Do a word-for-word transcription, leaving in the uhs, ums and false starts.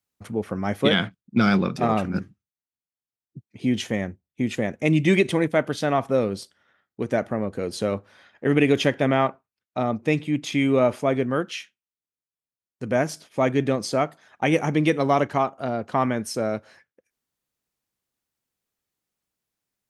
comfortable for my foot. Yeah, no, I love the Ultra Mitt. Um, huge fan, huge fan. And you do get twenty-five percent off those with that promo code. So everybody go check them out. Um, thank you to uh, Fly Good Merch. The best. Fly Good Don't Suck. I get, I've been getting a lot of co- uh, comments uh,